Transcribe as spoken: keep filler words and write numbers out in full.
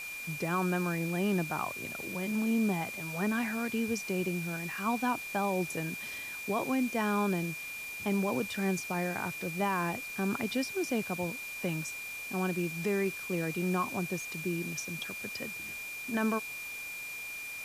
down memory lane about, you know, when we met and when I heard he was dating her and how that felt and what went down and and what would transpire after that. Um, I just want to say a couple things. I want to be very clear. I do not want this to be misinterpreted. Number